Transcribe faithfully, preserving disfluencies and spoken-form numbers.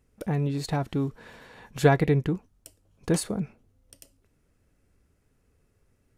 and you just have to drag it into this one.